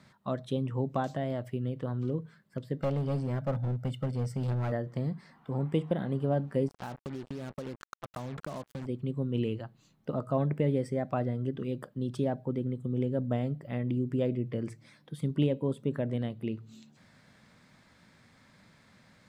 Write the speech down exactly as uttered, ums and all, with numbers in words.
और चेंज हो पाता है या फिर नहीं। तो हम लोग सबसे पहले गाइस यहाँ पर होम पेज पर जैसे ही हम आ जाते हैं तो होम पेज पर आने के बाद गाइस आपको देखिए यहाँ पर एक अकाउंट का ऑप्शन देखने को मिलेगा। तो अकाउंट पे जैसे आप आ जाएंगे तो एक नीचे आपको देखने को मिलेगा बैंक एंड यूपीआई डिटेल्स। तो सिंपली आपको उस पर कर देना है क्लिक।